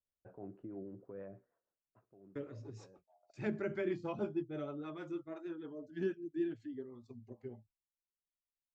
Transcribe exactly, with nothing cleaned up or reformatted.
con chiunque, Però, appunto, se- se- per- sempre per i soldi, però la maggior parte delle volte mi viene da dire, figa, non sono proprio